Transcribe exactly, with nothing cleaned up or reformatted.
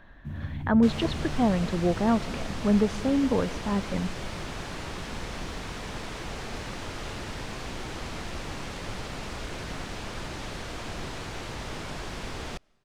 and was just preparing to walk out again when this same voice bade him,